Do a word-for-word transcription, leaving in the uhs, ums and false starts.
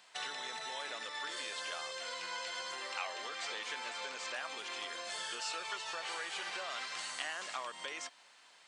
we employed on the previous job. Our workstation has been established here, the surface preparation done, and our base